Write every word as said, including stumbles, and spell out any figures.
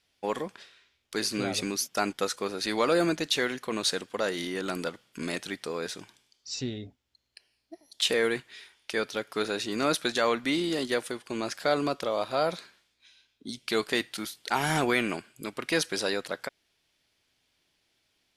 ahorro, pues no Claro. hicimos tantas cosas. Igual obviamente chévere el conocer por ahí, el andar metro y todo eso. Sí. Chévere. ¿Qué otra cosa así? No, después ya volví, y ya fue con más calma a trabajar. Y creo que tú... Ah, bueno, no porque después hay otra